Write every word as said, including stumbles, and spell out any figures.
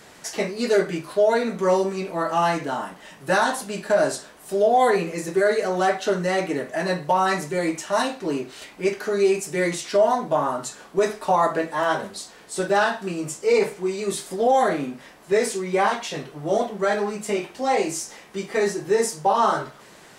can either be chlorine, bromine, or iodine. That's because fluorine is very electronegative and it binds very tightly. It creates very strong bonds with carbon atoms. So that means if we use fluorine, this reaction won't readily take place because this bond